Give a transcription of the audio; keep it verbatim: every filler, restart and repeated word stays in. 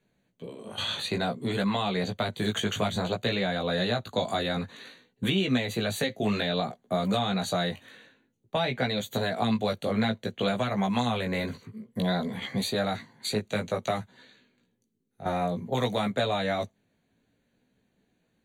siinä yhden maalin ja se päättyi yksi yksi varsinaisella peliajalla ja jatkoajan viimeisillä sekunneilla Ghana sai paikan, josta se ampui, että näytti, että tulee varma maali, niin, ja, niin siellä sitten tota, uh, Uruguayn pelaaja